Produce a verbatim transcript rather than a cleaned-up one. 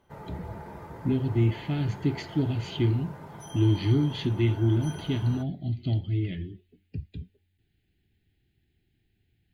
Lors des phases d'exploration, le jeu se déroule entièrement en temps réel.